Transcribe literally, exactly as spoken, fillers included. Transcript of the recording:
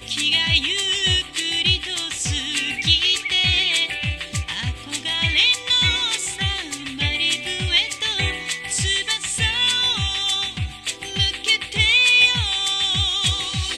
気がゆっくりと過ぎて憧れのサンマリブへと翼を向けてよ